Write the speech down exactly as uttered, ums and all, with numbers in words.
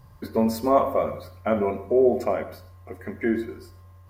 Used on smartphones and on all types of computers.